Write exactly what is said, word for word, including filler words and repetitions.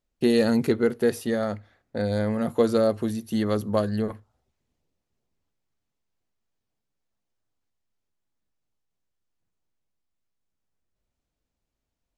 che anche per te sia eh, una cosa positiva, sbaglio.